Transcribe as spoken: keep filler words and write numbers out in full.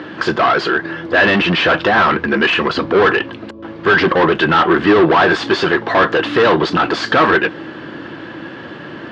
oxidizer, that engine shut down and the mission was aborted. Virgin Orbit did not reveal why the specific part that failed was not discovered.